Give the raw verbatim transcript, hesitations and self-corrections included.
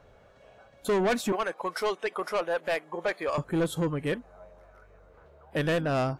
So once you want to control, take control of that bag, go back to your Oculus Home again. And then uh,